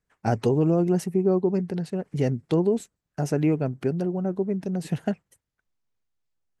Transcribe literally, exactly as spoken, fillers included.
A todos los ha clasificado a Copa Internacional y en todos ha salido campeón de alguna Copa Internacional.